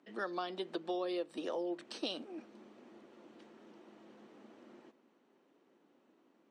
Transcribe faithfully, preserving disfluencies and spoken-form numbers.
It reminded the boy of the old king.